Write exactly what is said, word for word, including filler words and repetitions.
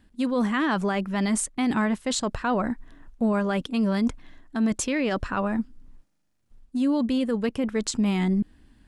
You will have, like Venice, an artificial power, or, like England, a material power. You will be the wicked rich man.